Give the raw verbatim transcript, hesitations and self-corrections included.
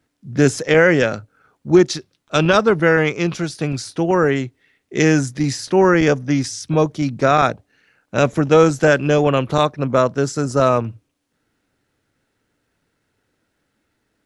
this area, which another very interesting story is the story of the smoky god. Uh, for those that know what I'm talking about, this is um,